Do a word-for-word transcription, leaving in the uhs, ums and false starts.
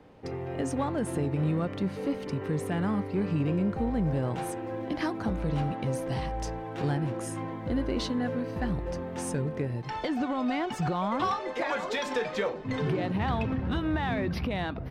as well as saving you up to fifty percent off your heating and cooling bills. And how comforting is that? Lennox, innovation never felt so good. Is the romance gone? It was just a joke. Get help, the Marriage Camp.